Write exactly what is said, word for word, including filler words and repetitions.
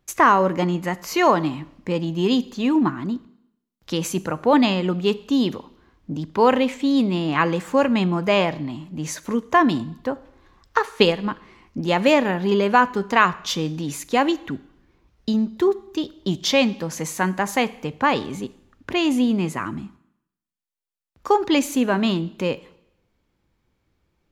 sta Organizzazione per i diritti umani, che si propone l'obiettivo di porre fine alle forme moderne di sfruttamento, afferma di aver rilevato tracce di schiavitù in tutti i centosessantasette paesi presi in esame. Complessivamente